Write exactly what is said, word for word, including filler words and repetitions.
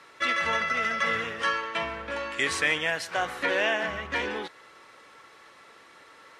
De compreender que sem esta fé que nos